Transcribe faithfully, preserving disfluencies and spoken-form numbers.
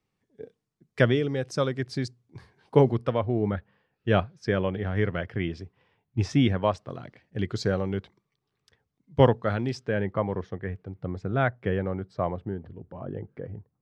kävi ilmi, että se olikin siis koukuttava huume ja siellä on ihan hirveä kriisi, niin siihen vastalääke. Eli kun siellä on nyt porukka ihan nistejä, niin Camurus on kehittänyt tämmöisen lääkkeen ja ne on nyt saamassa myyntilupaa jenkkeihin